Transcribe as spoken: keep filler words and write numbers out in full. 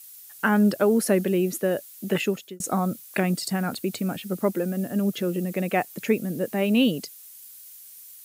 and also believes that the shortages aren't going to turn out to be too much of a problem, and, and all children are going to get the treatment that they need.